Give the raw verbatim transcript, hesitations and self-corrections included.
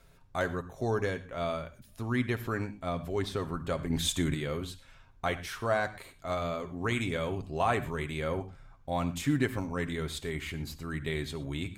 I record at uh, three different uh, voiceover dubbing studios. I track uh, radio, live radio, on two different radio stations three days a week.